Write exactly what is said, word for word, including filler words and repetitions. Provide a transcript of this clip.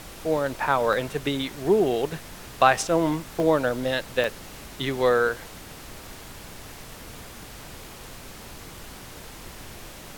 foreign power, and to be ruled by some foreigner meant that you were